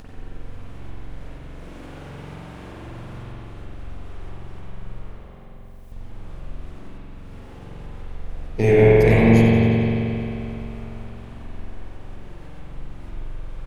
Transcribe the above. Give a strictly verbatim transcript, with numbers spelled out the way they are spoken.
Eu entendi.